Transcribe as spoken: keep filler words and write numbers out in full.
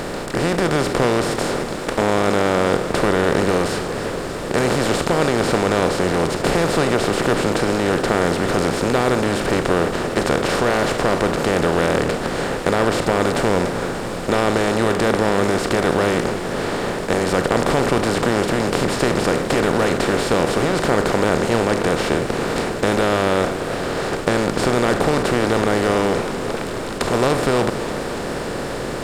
he did this post on uh, Twitter and goes, and he's responding to someone else and he goes, cancel your subscription to the New York Times because it's not a newspaper, it's a trash propaganda rag. And I responded to him, nah man, you are dead wrong on this, get it right. And he's like, I'm comfortable disagreeing with you, you can keep statements like, get it right to yourself. So he was kind of coming at me, he don't like that shit. And uh, and so then I quote tweeted him and I go, I love Phil,